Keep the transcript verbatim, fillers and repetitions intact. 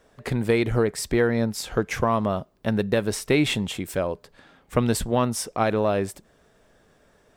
conveyed her experience, her trauma, and the devastation she felt from this once idolized